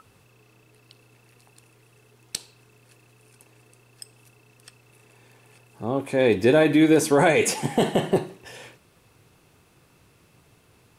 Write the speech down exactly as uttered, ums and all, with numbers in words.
Okay, did I do this right?